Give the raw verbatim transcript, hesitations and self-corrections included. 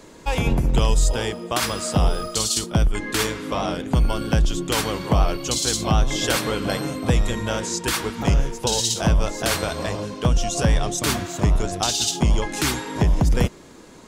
Go stay by my side, don't you ever divide. Come on, let's just go and ride. Jump in my Chevrolet, they gonna stick with me forever, ever, eh? Don't you say I'm stupid, cause I just be your cupid.